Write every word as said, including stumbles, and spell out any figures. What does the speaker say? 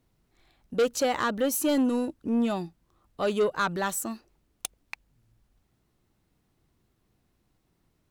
Becɛ ablosienu nyo oyo ablasan.